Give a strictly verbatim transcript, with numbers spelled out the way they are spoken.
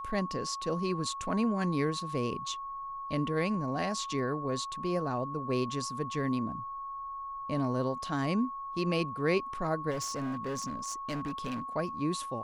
apprentice till he was twenty-one years of age, and during the last year was to be allowed the wages of a journeyman. In a little time, he made great progress in the business and became quite useful.